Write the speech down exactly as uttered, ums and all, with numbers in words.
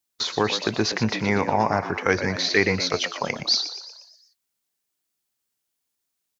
forced to discontinue all advertising stating such claims.